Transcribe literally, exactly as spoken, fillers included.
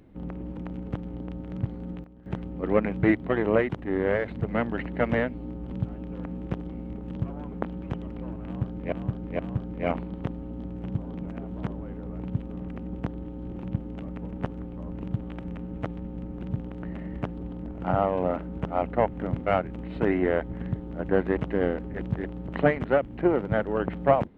But wouldn't it be pretty late to ask the members to come in? Yeah, yeah, yeah. I'll uh, I'll talk to them about it. See, uh, uh, does it, uh, it it cleans up two of the network's problems.